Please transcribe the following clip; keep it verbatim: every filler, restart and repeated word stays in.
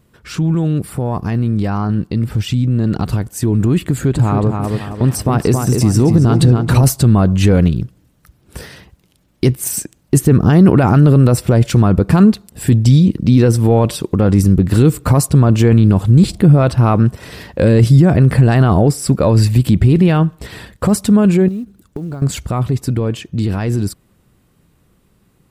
Schulung vor einigen Jahren in verschiedenen Attraktionen durchgeführt habe. habe. Und zwar ist es die sogenannte Customer Journey. Jetzt ist dem einen oder anderen das vielleicht schon mal bekannt. Für die, die das Wort oder diesen Begriff Customer Journey noch nicht gehört haben, äh, hier ein kleiner Auszug aus Wikipedia. Customer Journey, umgangssprachlich zu Deutsch die Reise des